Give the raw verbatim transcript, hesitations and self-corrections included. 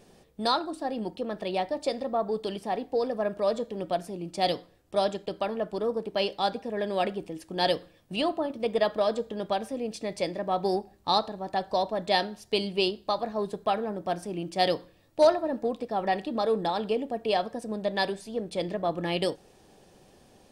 నాలుగోసారి ముఖ్యమంత్రి అయ్యాక చంద్రబాబు తొలిసారి పోలవరం ప్రాజెక్టును పరిశీలించారు. ప్రాజెక్టు పనుల పురోగతిపై అధికారులను అడిగి తెలుసుకున్నారు. వ్యూ పాయింట్ దగ్గర ప్రాజెక్టును పరిశీలించిన చంద్రబాబు ఆ తర్వాత copper dam, spillway, power house పనులను పరిశీలించారు. పోలవరం పూర్తి కావడానికి మరో నాలుగేళ్లు పట్టే అవకాశం ఉందన్నారు సీఎం చంద్రబాబు నాయుడు.